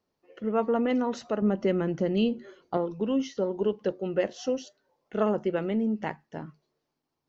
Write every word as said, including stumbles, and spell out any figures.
Probablement els permeté mantenir el gruix del grup de conversos relativament intacte.